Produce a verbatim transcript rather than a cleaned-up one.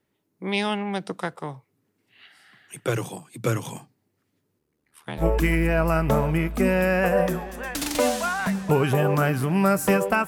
Μειώνουμε το κακό. Υπέροχο, υπέροχο. Porque ela não me quer. Hoje é mais uma sexta